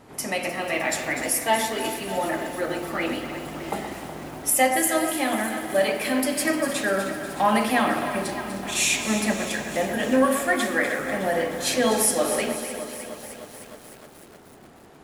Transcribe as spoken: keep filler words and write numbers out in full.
to make a homemade ice cream, especially if you want it really creamy. Set this on the counter, let it come to temperature on the counter, room temperature. Then put it in the refrigerator and let it chill slowly.